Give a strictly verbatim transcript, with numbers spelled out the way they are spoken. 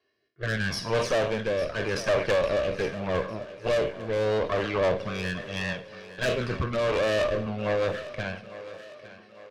Very nice. Well, let's dive into, I guess, like a, a bit more. What role are you all playing in helping to promote a, a more kind of